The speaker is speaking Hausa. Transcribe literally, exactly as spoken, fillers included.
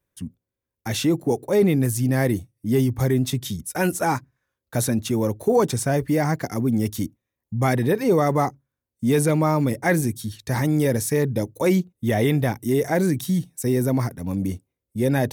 Ashe kuwa ƙwai ne na zinare ya yi farin ciki tsantsa, kasancewar kowace safiya haka abin yake. Ba da daɗewa ba ya zama mai arziki ta hanyar sayar da ƙwai, yayin da ya yi arziki sai ya zama haɗamambe. Yana